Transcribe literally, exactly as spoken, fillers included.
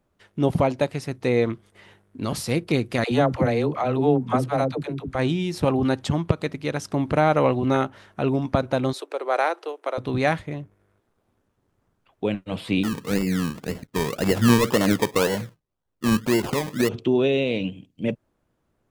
No falta que se te, no sé, que, que haya por ahí algo más barato que en tu país o alguna chompa que te quieras comprar o alguna, algún pantalón súper barato para tu viaje. Bueno, sí, en- este, allá es muy económico todo. Incluso yo estuve, me